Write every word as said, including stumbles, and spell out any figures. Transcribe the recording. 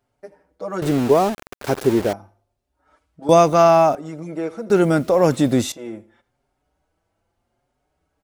떨어짐과 같으리라. 무화과 익은 게 흔들으면 떨어지듯이